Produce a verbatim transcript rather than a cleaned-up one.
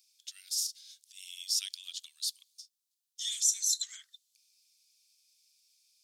address the psychological response. Yes, that's correct.